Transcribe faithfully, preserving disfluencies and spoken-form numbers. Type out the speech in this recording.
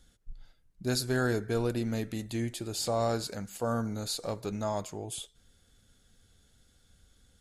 This variability may be due to the size and firmness of the nodules.